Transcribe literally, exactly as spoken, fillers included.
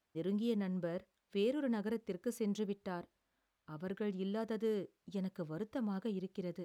நெருங்கிய நண்பர் வேறொரு நகரத்திற்கு சென்றுவிட்டார். அவர்கள் இல்லாதது எனக்கு வருத்தமாக இருக்கிறது.